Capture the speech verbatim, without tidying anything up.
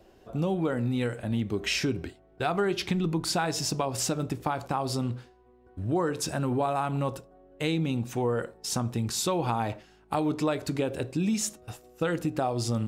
nowhere near an ebook should be. The average Kindle book size is about seventy-five thousand words, and while I'm not aiming for something so high, I would like to get at least thirty thousand